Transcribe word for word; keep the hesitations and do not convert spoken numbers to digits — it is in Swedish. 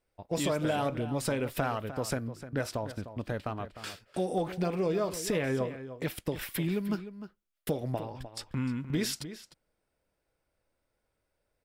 Och så en lärdom och så är det färdigt och sen nästa avsnitt något helt annat. Och, och när du då gör serier efter filmformat, mm. visst,